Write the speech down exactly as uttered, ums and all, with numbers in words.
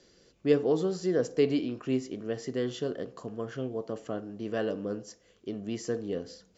We have also seen A steady increase in residential and commercial waterfront developments in recent years